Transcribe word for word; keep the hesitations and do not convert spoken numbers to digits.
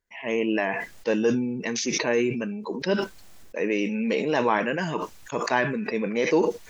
hay là Tờ Linh, em xê ca mình cũng thích, tại vì miễn là bài đó nó hợp hợp tai mình thì mình nghe tốt.